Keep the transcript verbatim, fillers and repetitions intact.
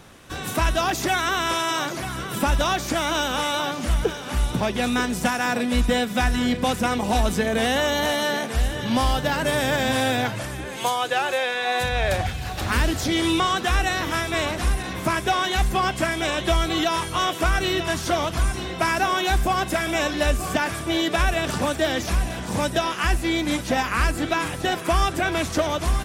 فداشم فداشم پای من ضرر میده ولی بازم حاضره مادره مادره هرچی مادره همه فدای فاطمه دنیا آفریده شد برای فاطمه لذت میبره خودش خدا از اینی که از بعد فاطمه شد